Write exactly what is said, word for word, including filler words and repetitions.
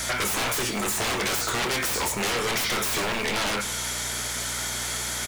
befand sich im Gefolge des Königs auf mehreren Stationen innerhalb